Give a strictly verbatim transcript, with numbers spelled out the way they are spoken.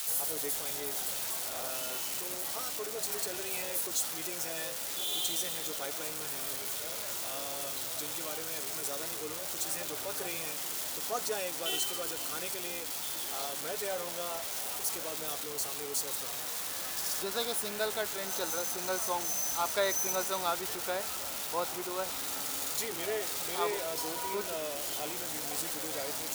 आप लोग देख पाएंगे। तो हाँ, थोड़ी बहुत चीज़ें चल रही हैं, कुछ मीटिंग्स हैं, कुछ चीज़ें हैं जो पाइपलाइन में हैं, जिनके बारे में अभी मैं ज़्यादा नहीं बोलूँगा। कुछ चीज़ें जो पक रही हैं तो पक जाए एक बार, उसके बाद जब खाने के लिए आ, मैं तैयार होऊंगा, उसके बाद मैं आप लोगों के सामने वो सर्व करूँगा। जैसे कि सिंगल का ट्रेंड चल रहा है, सिंगल सॉन्ग, आपका एक सिंगल सॉन्ग आ भी चुका है, बहुत हिट हुआ है। जी, मेरे मेरे दो तीन हाल ही में म्यूज़िक वीडियोज़ आए थे।